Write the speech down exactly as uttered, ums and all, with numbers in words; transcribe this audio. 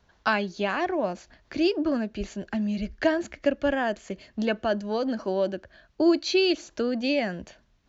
А я рос, крик был написан американской корпорацией для подводных лодок. Учись, студент!